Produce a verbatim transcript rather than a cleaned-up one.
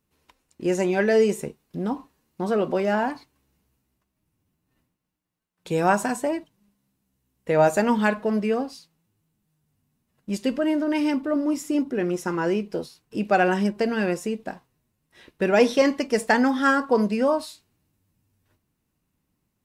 Y el Señor le dice, no, no se los voy a dar. ¿Qué vas a hacer? ¿Te vas a enojar con Dios? Y estoy poniendo un ejemplo muy simple, mis amaditos, y para la gente nuevecita. Pero hay gente que está enojada con Dios.